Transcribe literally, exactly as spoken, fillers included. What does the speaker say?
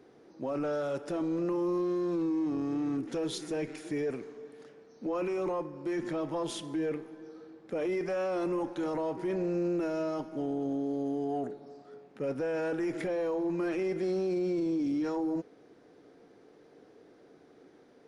ولا تمنن تستكثر ولربك فاصبر فإذا نقر في الناقور فذلك يومئذ يوم